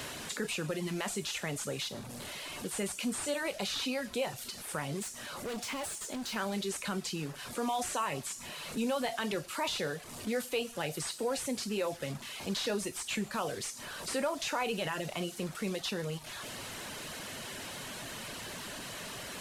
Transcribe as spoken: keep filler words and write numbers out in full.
Scripture, but in the Message translation. It says, "Consider it a sheer gift, friends, when tests and challenges come to you from all sides. You know that under pressure, your faith life is forced into the open and shows its true colors. So don't try to get out of anything prematurely.